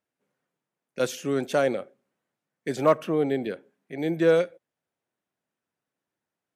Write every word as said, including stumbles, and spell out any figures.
That's true in China. It's not true in India. In India,